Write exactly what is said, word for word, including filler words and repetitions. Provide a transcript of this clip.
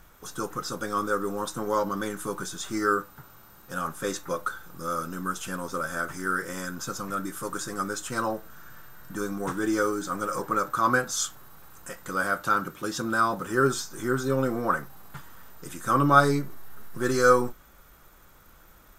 We'll still put something on there every once in a while. My main focus is here and on Facebook, the numerous channels that I have here. And since I'm going to be focusing on this channel, doing more videos, I'm going to open up comments because I have time to place them now. But here's here's the only warning: if you come to my video